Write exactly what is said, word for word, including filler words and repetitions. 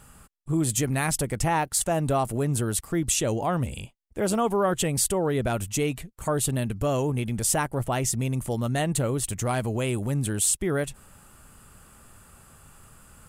whose gymnastic attacks fend off Windsor's creepshow army. There's an overarching story about Jake, Carson, and Bo needing to sacrifice meaningful mementos to drive away Windsor's spirit.